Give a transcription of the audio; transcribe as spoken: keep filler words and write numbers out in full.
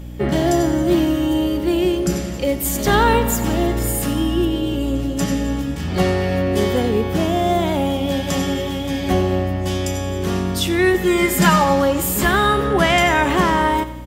Believing it starts with seeing the very best. Truth is always somewhere high.